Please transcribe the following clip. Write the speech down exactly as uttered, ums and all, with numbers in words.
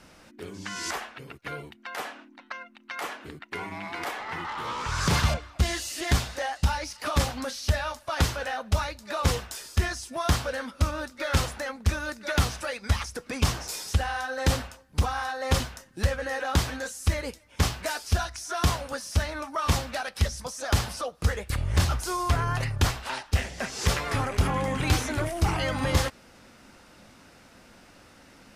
This is that ice cold Michelle fight for that white gold. This one for them hood girls, them good girls, straight masterpieces. Stylin', wildin', living it up in the city. Got Chuck's on with Saint Laurent. Gotta kiss myself, I'm so pretty. I'm too hot. Call the police and the fireman.